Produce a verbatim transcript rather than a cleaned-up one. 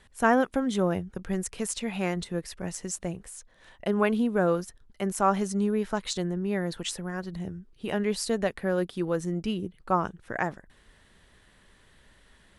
Silent from joy, the prince kissed her hand to express his thanks, and when he rose and saw his new reflection in the mirrors which surrounded him, he understood that Curlicue was indeed gone forever.